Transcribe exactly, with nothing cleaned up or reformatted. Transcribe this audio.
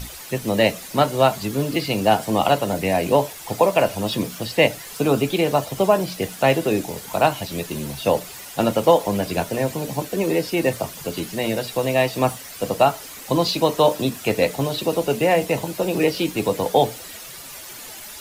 ですので、まずは自分自身がその新たな出会いを心から楽しむ。そして、それをできれば言葉にして伝えるということから始めてみましょう。あなたと同じ学年を組めて本当に嬉しいですと。今年いちねんよろしくお願いします。だとか、この仕事につけて、この仕事と出会えて本当に嬉しいということを